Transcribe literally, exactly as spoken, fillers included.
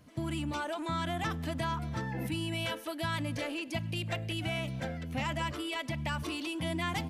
पूरी मारो मार रखदा फीमे अफगान जही जट्टी पट्टी वे फायदा किया जट्टा फीलिंग ना